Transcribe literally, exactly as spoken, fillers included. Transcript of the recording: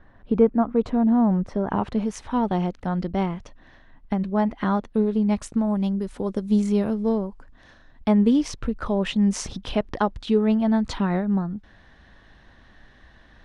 He did not return home till after his father had gone to bed, and went out early next morning before the vizier awoke, and these precautions he kept up during an entire month.